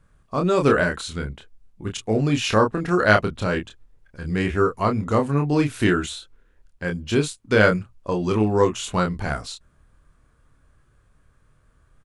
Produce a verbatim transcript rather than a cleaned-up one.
Another accident, which only sharpened her appetite and made her ungovernably fierce, and just then a little roach swam past.